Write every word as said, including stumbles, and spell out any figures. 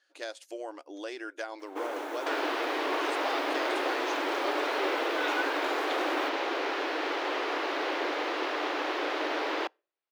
Podcast form later down the road. Whether this podcast